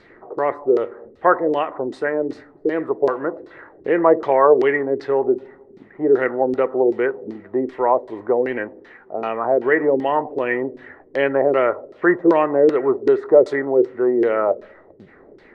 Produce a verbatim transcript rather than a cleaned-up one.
across the parking lot from Sam's, Sam's apartment in my car, waiting until the heater had warmed up a little bit and the defrost was going, and um, I had Radio Mom playing, and they had a preacher on there that was discussing with the uh,